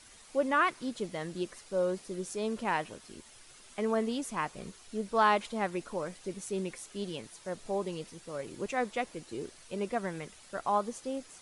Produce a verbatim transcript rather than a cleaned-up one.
Would not each of them be exposed to the same casualties, and when these happen, be obliged to have recourse to the same expedients for upholding its authority which are objected to in a government for all the states?